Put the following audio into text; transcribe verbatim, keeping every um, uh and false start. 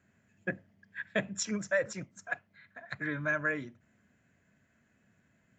精彩精彩 ，remember it。